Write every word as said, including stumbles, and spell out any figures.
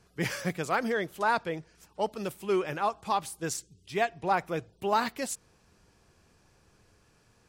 because I'm hearing flapping, open the flue, and out pops this jet black, like blackest